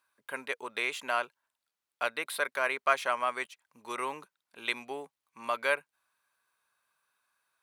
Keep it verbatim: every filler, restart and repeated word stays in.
ਰੱਖਣ ਦੇ ਉਦੇਸ਼ ਨਾਲ ਅਧਿਕ ਸਰਕਾਰੀ ਭਾਸ਼ਾਵਾਂ ਵਿੱਚ ਗੁਰੂੰਗ, ਲਿੰਬੂ, ਮਗਰ